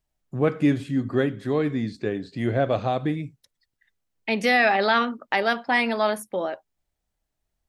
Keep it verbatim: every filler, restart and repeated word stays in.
what gives you great joy these days? Do you have a hobby? I do. I love I love playing a lot of sport.